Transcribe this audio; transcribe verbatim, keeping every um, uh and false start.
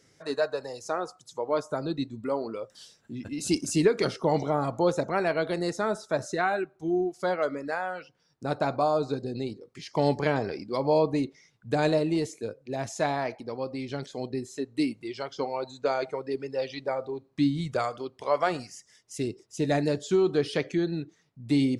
des dates de naissance, puis tu vas voir si tu en as des doublons, là. C'est, c'est là que je comprends pas. Ça prend la reconnaissance faciale pour faire un ménage dans ta base de données, là. Puis je comprends, là. Il doit y avoir des... Dans la liste, là, la S A C, il doit y avoir des gens qui sont décédés, des gens qui sont rendus dans, qui ont déménagé dans d'autres pays, dans d'autres provinces. C'est, c'est la nature de chacune des